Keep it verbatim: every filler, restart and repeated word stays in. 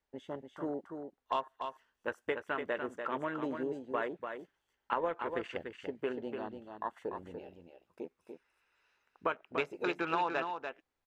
two of, of the spectrum that is commonly used by our profession, shipbuilding and offshore engineering. Okay. Okay. But basically to know that